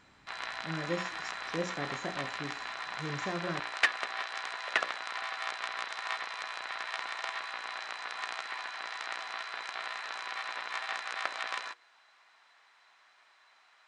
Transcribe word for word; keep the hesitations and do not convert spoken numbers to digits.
uh, just just by the side of his himself lah.